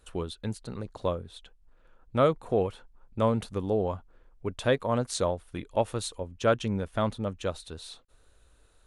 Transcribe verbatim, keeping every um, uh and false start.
was instantly closed. No court, known to the law, would take on itself the office of judging the fountain of justice.